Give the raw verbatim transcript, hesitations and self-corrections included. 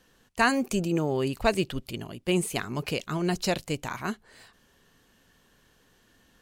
Tanti di noi, quasi tutti noi, pensiamo che a una certa età